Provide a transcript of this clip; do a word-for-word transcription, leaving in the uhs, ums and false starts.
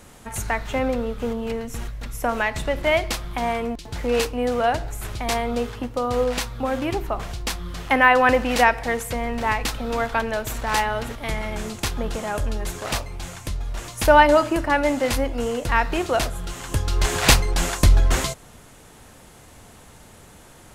spectrum, and you can use so much with it and create new looks and make people more beautiful. And I want to be that person that can work on those styles and make it out in this world. So I hope you come and visit me at Byblos.